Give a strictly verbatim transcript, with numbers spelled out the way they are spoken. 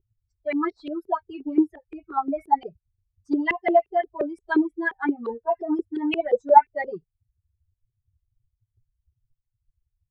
તેમજ શિવશક્તિ ભીમશક્તિ ફાઉન્ડેશને જિલ્લા collector, police commissioner અને મનપા કમિશનરને રજૂઆત કરી